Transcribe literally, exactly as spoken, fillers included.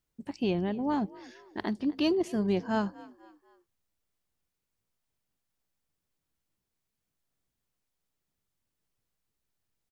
Phát hiện ra đúng không? Là anh chứng kiến cái sự việc ha.